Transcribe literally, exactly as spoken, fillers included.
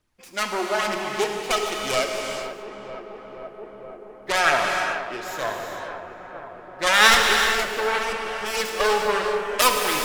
Number one, if you didn't touch it yet, God is sovereign. God is the authority. He is over everything.